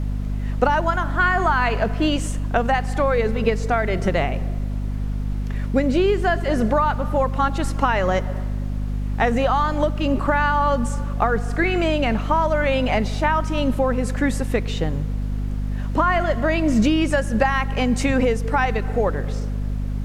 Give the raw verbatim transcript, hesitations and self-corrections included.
But I want to highlight a piece of that story as we get started today. When Jesus is brought before Pontius Pilate, as the onlooking crowds are screaming and hollering and shouting for his crucifixion, Pilate brings Jesus back into his private quarters.